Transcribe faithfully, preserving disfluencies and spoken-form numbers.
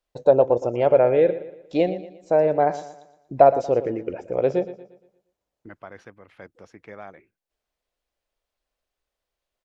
Esta es la oportunidad para ver quién sabe más datos sobre películas, ¿te parece? Me parece perfecto, así que dale.